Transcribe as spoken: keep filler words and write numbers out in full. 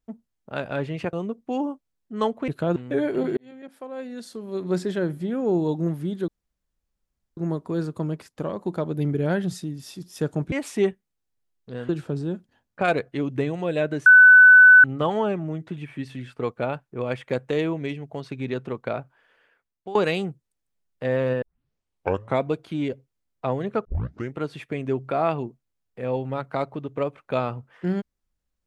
A, a gente acabando por não conhecer. Ricardo, eu, eu, eu ia falar isso. Vo- Você já viu algum vídeo, alguma coisa, como é que troca o cabo da embreagem? Se, se, se é complicado né? de fazer? Cara, eu dei uma olhada assim, não é muito difícil de trocar. Eu acho que até eu mesmo conseguiria trocar. Porém, acaba que a única coisa que tem para suspender o carro é o macaco do próprio carro. Hum.